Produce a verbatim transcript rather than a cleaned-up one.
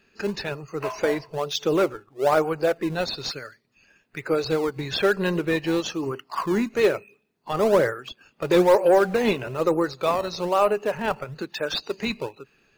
contend for the faith once delivered. Why would that be necessary? Because there would be certain individuals who would creep in unawares, but they were ordained. In other words, God has allowed it to happen to test the people.